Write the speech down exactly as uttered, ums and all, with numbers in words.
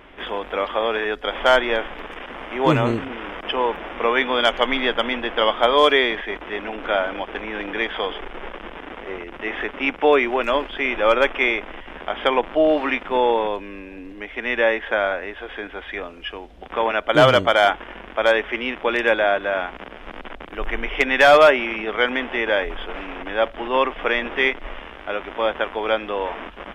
o trabajadores de otras áreas. Y bueno, uh-huh. yo provengo de una familia también de trabajadores, este, nunca hemos tenido ingresos eh, de ese tipo, y bueno, sí, la verdad que hacerlo público mmm, me genera esa esa sensación. Yo buscaba una palabra uh-huh. para para definir cuál era la, la lo que me generaba, y realmente era eso. Y me da pudor frente a lo que pueda estar cobrando